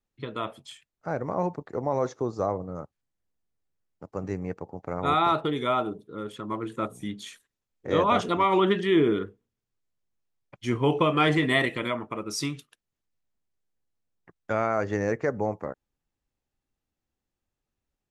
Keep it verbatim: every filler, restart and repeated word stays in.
que é Daft? Ah, era uma roupa, que- uma loja que eu usava na, na pandemia pra comprar roupa. Ah, tô ligado. Eu chamava de Dafit. É, Eu da acho que é uma Fit. loja de, de roupa mais genérica, né? Uma parada assim. Ah, genérico é bom, pá.